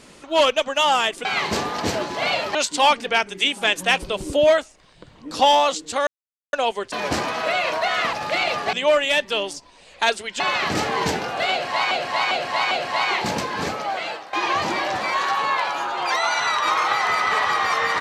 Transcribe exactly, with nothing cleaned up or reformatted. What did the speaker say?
Wood, number nine. For just talked about the defense. That's the fourth caused turnover for the Orientals as we just.